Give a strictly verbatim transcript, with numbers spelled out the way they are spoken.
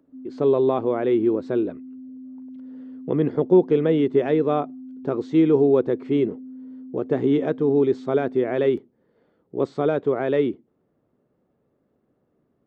صلى الله عليه وسلم. ومن حقوق الميت أيضا تغسيله وتكفينه وتهيئته للصلاة عليه والصلاة عليه